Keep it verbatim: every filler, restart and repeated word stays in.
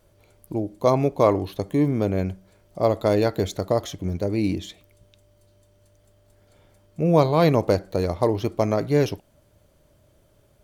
Luukkaan mukaan luvusta kymmenen, alkaen jakeesta kaksikymmentäviisi. Muuan lainopettaja halusi panna Jeesuksen